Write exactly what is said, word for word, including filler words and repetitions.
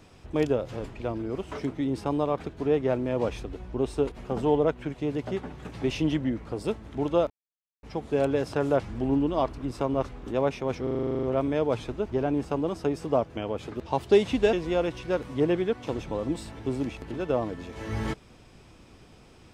da planlıyoruz. Çünkü insanlar artık buraya gelmeye başladı. Burası kazı olarak Türkiye'deki beşinci büyük kazı. Burada çok değerli eserler bulunduğunu artık insanlar yavaş yavaş öğrenmeye başladı. Gelen insanların sayısı da artmaya başladı. Hafta içi de ziyaretçiler gelebilir. Çalışmalarımız hızlı bir şekilde devam edecek.